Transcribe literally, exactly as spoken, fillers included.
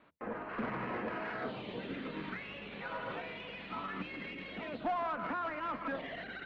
Forward, Pally Oscar.